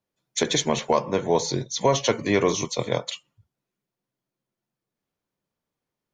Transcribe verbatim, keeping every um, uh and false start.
"Przecież masz ładne włosy, zwłaszcza gdy je rozrzuca wiatr."